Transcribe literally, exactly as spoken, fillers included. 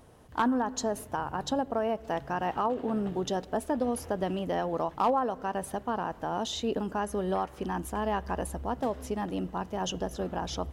Anul acesta, acele proiecte care au un buget peste două sute de mii de euro au alocare separată și, în cazul lor, finanțarea care se poate obține din partea județului Brașov